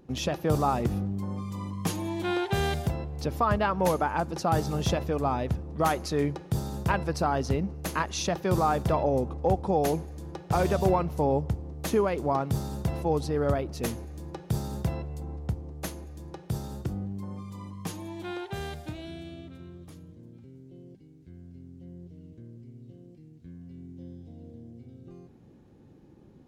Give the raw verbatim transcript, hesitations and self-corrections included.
on Sheffield Live. To find out more about advertising on Sheffield Live, write to advertising at sheffield live dot org or call oh one one four, two eight one, four oh eight two.